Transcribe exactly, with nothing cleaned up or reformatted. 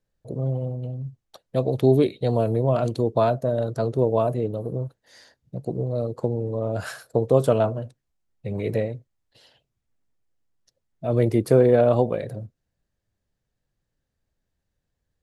cũng nó cũng thú vị, nhưng mà nếu mà ăn thua quá, thắng thua quá thì nó cũng nó cũng ờ, không ờ, không tốt cho lắm ấy. Mình nghĩ thế. À, mình thì chơi ờ, hậu vệ thôi.